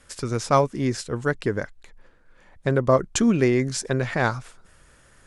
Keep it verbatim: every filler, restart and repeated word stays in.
to the southeast of Reykjavik, and about two leagues and a half